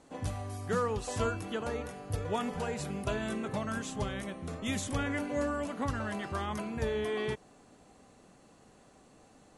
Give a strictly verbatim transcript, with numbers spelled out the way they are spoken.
Girls circulate one place and then the corner swing. You swing and whirl the corner and you promenade.